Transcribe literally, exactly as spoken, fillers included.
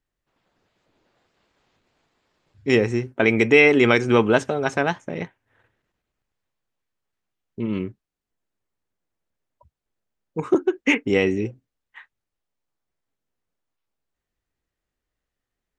Iya sih, paling gede lima ratus dua belas kalau nggak salah saya. Hmm. Iya sih.